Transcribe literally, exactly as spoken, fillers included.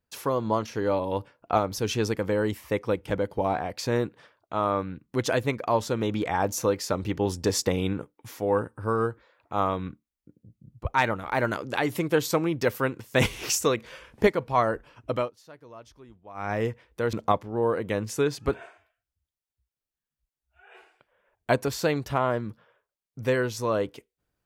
from Montreal, um, so she has like a very thick like Quebecois accent, um, which I think also maybe adds to like some people's disdain for her. Um, but I don't know. I don't know. I think there's so many different things to like pick apart about psychologically why there's an uproar against this, but at the same time, there's like